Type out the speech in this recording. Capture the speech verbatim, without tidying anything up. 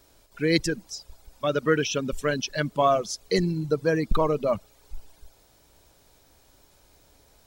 created by the British and the French empires in the very corridor